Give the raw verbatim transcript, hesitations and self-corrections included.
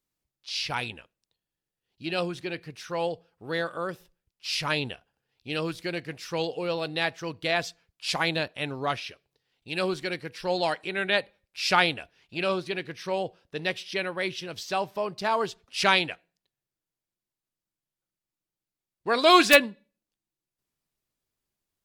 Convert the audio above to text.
China. You know who's going to control rare earth? China. You know who's going to control oil and natural gas? China and Russia. You know who's going to control our internet? China. You know who's going to control the next generation of cell phone towers? China. We're losing.